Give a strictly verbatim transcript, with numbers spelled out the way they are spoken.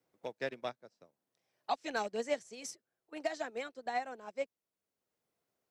qualquer embarcação. Ao final do exercício, o engajamento da aeronave